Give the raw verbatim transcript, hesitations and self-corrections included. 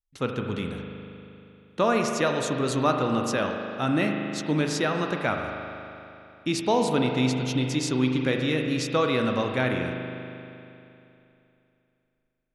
четвърта година. Той е изцяло с образователна цел, а не с комерциална такава. Използваните източници са Уикипедия и История на България.